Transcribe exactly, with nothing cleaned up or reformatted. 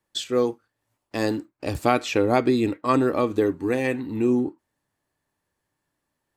Castro and Efat Sharabi in honor of their brand new